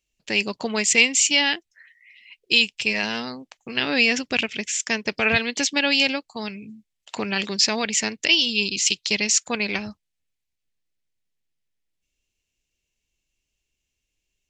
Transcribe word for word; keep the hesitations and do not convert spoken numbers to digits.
te digo, como esencia y queda una bebida súper refrescante, pero realmente es mero hielo con, con algún saborizante y si quieres con helado.